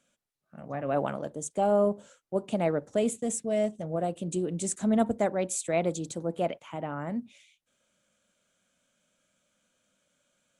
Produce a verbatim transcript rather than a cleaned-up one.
Why do I want to let this go? What can I replace this with and what I can do? And just coming up with that right strategy to look at it head on.